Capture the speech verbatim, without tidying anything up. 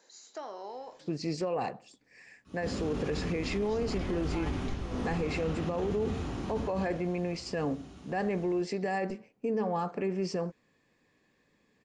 Os isolados. Nas outras regiões, inclusive na região de Bauru, ocorre a diminuição da nebulosidade e não há previsão